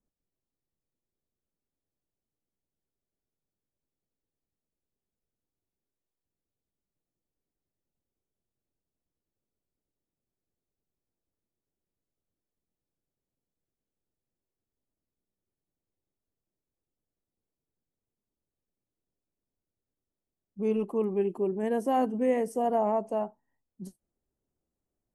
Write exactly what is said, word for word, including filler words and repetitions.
बिल्कुल बिल्कुल, मेरे साथ भी ऐसा रहा था।